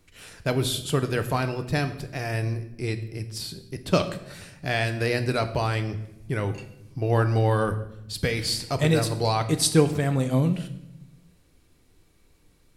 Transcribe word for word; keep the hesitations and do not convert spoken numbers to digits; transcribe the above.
That was sort of their final attempt, and it it's it took, and they ended up buying, you know, more and more space up and, and down the block. It's still family owned?